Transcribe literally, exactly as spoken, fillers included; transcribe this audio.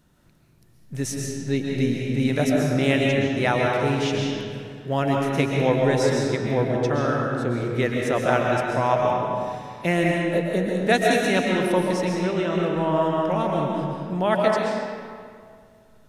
This is the, the, the investment management, the allocation, wanted to take more risks and get more return so he could get himself out of this problem. And, and that's the example of focusing really on the wrong problem. Markets